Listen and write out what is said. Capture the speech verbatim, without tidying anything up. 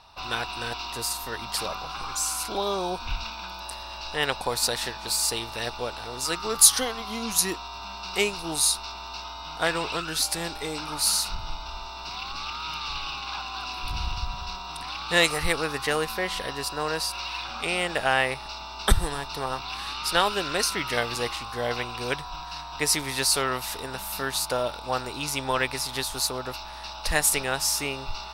Not, not just for each level. I'm slow. And of course I should have just saved that, but I was like, let's try to use it. Angles. I don't understand angles. And I got hit with a jellyfish, I just noticed. And I knocked him out. So now the mystery driver is actually driving good. I guess he was just sort of in the first uh, one, the easy mode. I guess he just was sort of testing us, seeing